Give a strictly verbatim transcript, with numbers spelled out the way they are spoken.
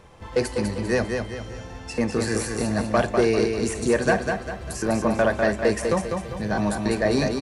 texto en el video. Sí, entonces en la parte izquierda se va a encontrar acá el texto, le damos clic ahí